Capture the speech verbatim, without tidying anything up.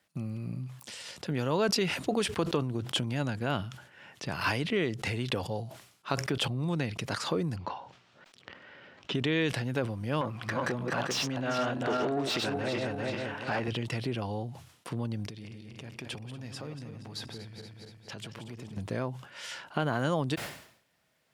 음, 참 여러 가지 해보고 싶었던 것 중에 하나가 제 아이를 데리러 학교 정문에 이렇게 딱 서 있는 거. 길을 다니다 보면 가끔 아침이나 또 오후 시간에 아이들을 데리러 부모님들이 학교 정문에 서 있는 모습을 자주 보게 되는데요. 아, 나는 언제